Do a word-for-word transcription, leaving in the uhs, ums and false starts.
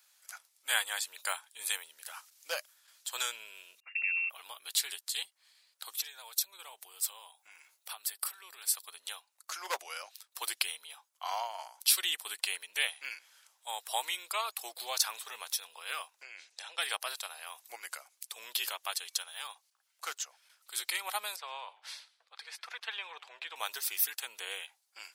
네, 안녕하십니까. 윤세민입니다. 네. 저는 얼마 며칠 됐지? 덕질이 나고 친구들하고 모여서 음. 밤새 클루를 했었거든요. 클루가 뭐예요? 보드게임이요. 아. 추리 보드게임인데 음. 어, 범인과 도구와 장소를 맞추는 거예요. 음. 근데 한 가지가 빠졌잖아요. 뭡니까? 동기가 빠져 있잖아요. 그렇죠. 그래서 게임을 하면서 어떻게 스토리텔링으로 동기도 만들 수 있을 텐데 음.